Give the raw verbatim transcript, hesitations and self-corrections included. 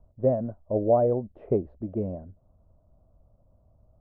Then a wild chase began.